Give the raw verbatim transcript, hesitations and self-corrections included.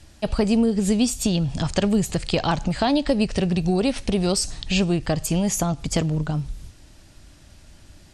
Необходимо их завести. Автор выставки «Арт-механика» Виктор Григорьев привез живые картины из Санкт-Петербурга.